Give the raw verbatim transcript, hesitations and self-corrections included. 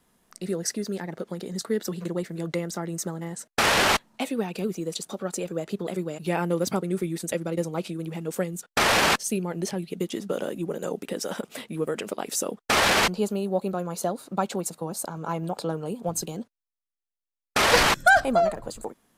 If you'll excuse me, I gotta put Blanket in his crib so he can get away from your damn sardine smelling ass. Everywhere I go with you, there's just paparazzi everywhere, people everywhere. Yeah, I know, that's probably new for you since everybody doesn't like you and you have no friends. See, Martin, this is how you get bitches, but uh, you wouldn't know because uh, you a virgin for life, so. And here's me walking by myself, by choice, of course. Um, I am not lonely, once again. Hey, Martin, I got a question for you.